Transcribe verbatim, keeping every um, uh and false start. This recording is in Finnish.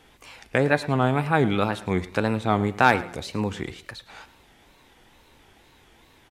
Leiras mä noin vähän yllohas muistelen saamia taittosi musiikkas.